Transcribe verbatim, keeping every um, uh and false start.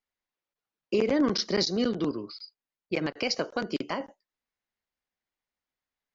Eren uns tres mil duros, i amb aquesta quantitat...